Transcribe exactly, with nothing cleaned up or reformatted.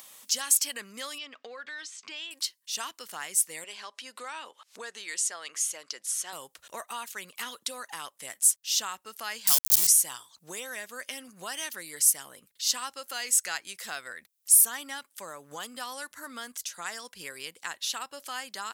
Just hit a million orders stage? Shopify's there to help you grow. Whether you're selling scented soap or offering outdoor outfits, Shopify helps you sell. Wherever and whatever you're selling, Shopify's got you covered. Sign up for a one dollar per month trial period at shopify dot